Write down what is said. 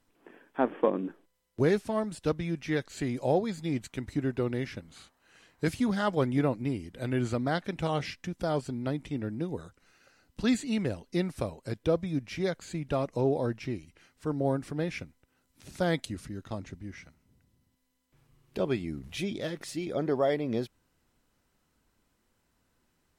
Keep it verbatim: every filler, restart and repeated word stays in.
Have fun. Waveforms W G X C always needs computer donations. If you have one you don't need, and it is a Macintosh two thousand nineteen or newer, please email info at w g x c dot org for more information. Thank you for your contribution. W G X C Underwriting is